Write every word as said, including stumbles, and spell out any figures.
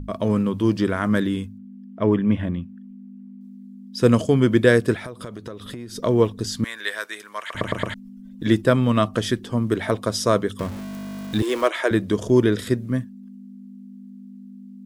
أو النضوج العملي أو المهني. سنقوم ببداية الحلقة بتلخيص أول قسمين لهذه المرحلة اللي تم مناقشتهم بالحلقة السابقة، اللي هي مرحلة دخول الخدمة